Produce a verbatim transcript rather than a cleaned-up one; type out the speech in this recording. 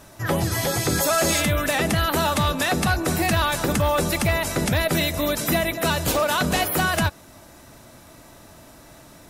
छोरी उड़े ना हवा में पंख राख बोझ के, मैं भी गुज्जर का छोरा पैसा